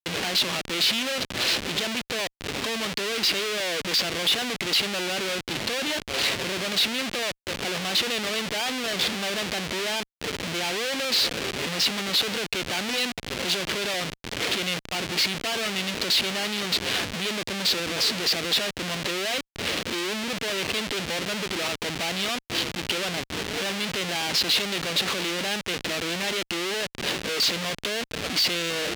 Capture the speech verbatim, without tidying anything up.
a esos apellidos y que han visto cómo Montevideo se ha ido desarrollando y creciendo a lo largo de esta historia. El reconocimiento a los mayores de noventa años, una gran cantidad de abuelos, decimos nosotros que también ellos fueron quienes participaron en estos cien años viendo cómo se desarrollaba este Montevideo, y un grupo de gente importante que los acompañó y que bueno, realmente en la sesión del Consejo Liberante extraordinaria que hubo, eh, se notó y se